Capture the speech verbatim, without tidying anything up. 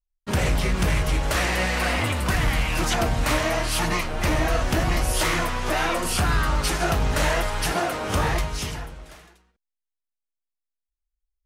Make it, make it bang. Put your hands in the air, let me see you bounce. To the left, to the right.